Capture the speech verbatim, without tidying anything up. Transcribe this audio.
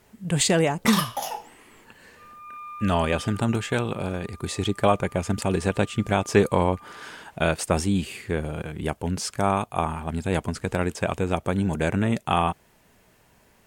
došel jak? No, já jsem tam došel, jak už jsi říkala, tak já jsem psal disertační práci o vztazích Japonska a hlavně té japonské tradice a té západní moderny a